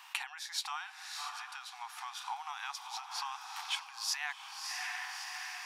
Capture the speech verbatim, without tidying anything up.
Camry-Style. Ihr seht, da ist nochmal First Owner, Erstbesitzer. Schon eine sehr